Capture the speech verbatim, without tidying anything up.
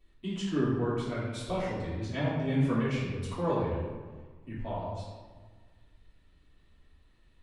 Each group works at its specialties and the information gets correlated. He paused.